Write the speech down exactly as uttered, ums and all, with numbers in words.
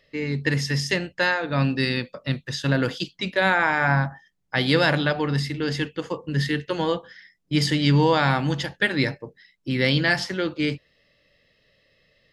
eh, trescientos sesenta, donde pa- empezó la logística a, a llevarla, por decirlo de cierto, fo- de cierto modo, y eso llevó a muchas pérdidas, po. Y de ahí nace lo que